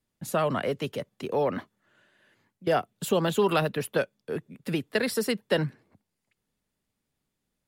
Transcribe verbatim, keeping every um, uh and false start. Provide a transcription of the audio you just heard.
saunaetiketti on. Ja Suomen suurlähetystö Twitterissä sitten